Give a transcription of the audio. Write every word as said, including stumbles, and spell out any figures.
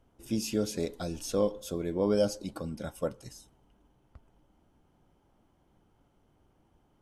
El edificio se alzó sobre bóvedas y contrafuertes.